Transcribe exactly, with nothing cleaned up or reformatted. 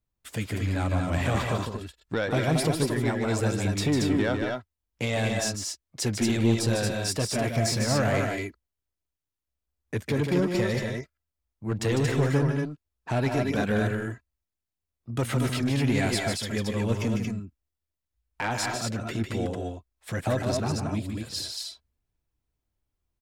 figuring it out on my own. Right. Like, I'm still figuring out what does that mean too. Yeah. yeah. And, and to be able to step back and say, all right, it's going to be okay. We're daily learning how to get better. But from the community aspect, to be able to look and ask other people for help is not a weakness.